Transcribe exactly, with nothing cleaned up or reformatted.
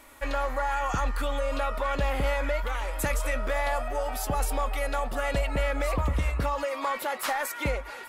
Around, I'm cooling up on a hammock, right. Texting bad whoops while smoking on Planet Namek. Call it multitasking.